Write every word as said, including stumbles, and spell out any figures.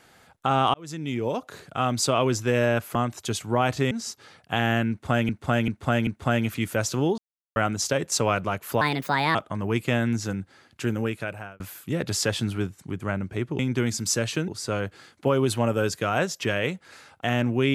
Uh, I was in New York, um, so I was there for a month just writing and playing and playing and playing and playing a few festivals around the States. So I'd like fly in and fly out on the weekends, and during the week I'd have, yeah, just sessions with with random people, doing some sessions. So Boy was one of those guys, Jay, and we